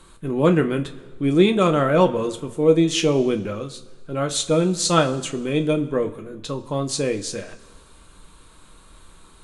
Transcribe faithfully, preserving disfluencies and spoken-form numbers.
In wonderment, we leaned on our elbows before these show windows, and our stunned silence remained unbroken until Conseil said,